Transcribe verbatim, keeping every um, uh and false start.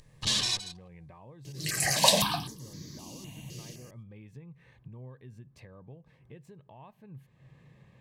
one hundred million dollars, and it's two million dollars. It's neither amazing nor is it terrible. It's an often